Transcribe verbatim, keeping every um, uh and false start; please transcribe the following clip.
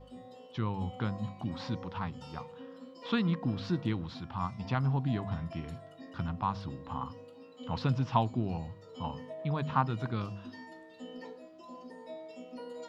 就跟股市不太一样。所以你股市跌 百分之五十， 你加密货币有可能跌可能 百分之八十五、哦、甚至超过、哦、因为它的这个